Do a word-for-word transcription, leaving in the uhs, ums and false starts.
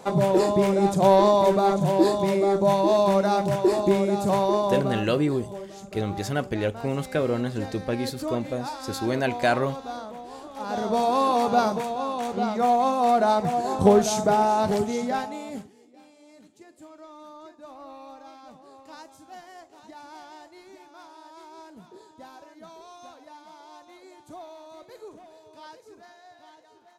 Están en el lobby, güey, que empiezan a pelear con unos cabrones. El Tupac y sus compas se suben al carro.